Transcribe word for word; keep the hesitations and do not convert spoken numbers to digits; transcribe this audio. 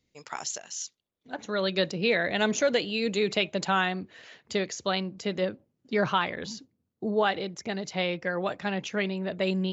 process. That's really good to hear. And I'm sure that you do take the time to explain to the your hires what it's going to take or what kind of training that they need